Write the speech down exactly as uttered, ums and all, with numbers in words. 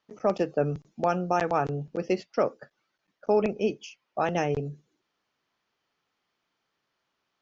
He prodded them one by one with his crook, calling each by name.